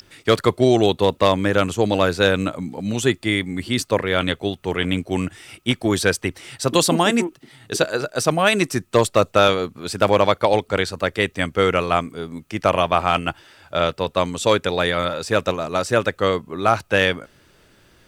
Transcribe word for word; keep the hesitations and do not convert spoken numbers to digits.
jotka kuuluu tuota, meidän suomalaiseen musiikkihistoriaan ja kulttuuriin niin kuin ikuisesti. Sä tuossa mainit, sä, sä mainitsit tuosta, että sitä voidaan vaikka olkkarissa tai keittiön pöydällä kitaraa vähän äh, tota, soitella ja sieltä, sieltäkö lähtee